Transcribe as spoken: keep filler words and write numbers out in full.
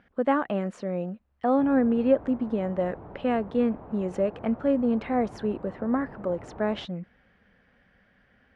Without answering, Eleanor immediately began the Peer Gynt music and played the entire suite with remarkable expression.